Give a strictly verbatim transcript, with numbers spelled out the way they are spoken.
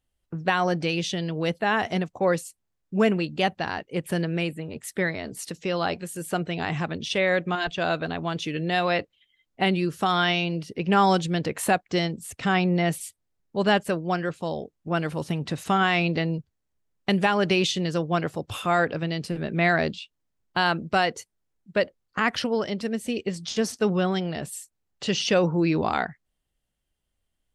validation with that. And of course, when we get that, it's an amazing experience to feel like this is something I haven't shared much of, and I want you to know it. And you find acknowledgement, acceptance, kindness. Well, that's a wonderful, wonderful thing to find. And, and validation is a wonderful part of an intimate marriage. Um, but, but actual intimacy is just the willingness to show who you are.